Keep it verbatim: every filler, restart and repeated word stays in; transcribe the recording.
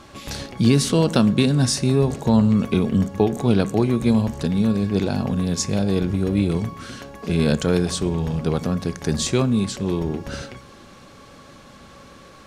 Y eso también ha sido con eh, un poco el apoyo que hemos obtenido desde la Universidad del Biobío, eh, a través de su departamento de extensión y su